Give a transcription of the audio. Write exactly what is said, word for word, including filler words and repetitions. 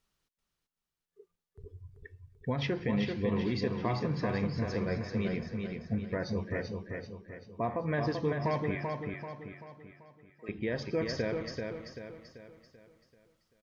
Once you're finished, go to Reset Custom Settings and select Medium, and press OK. Pop-up message will prompt you. Click Yes to accept,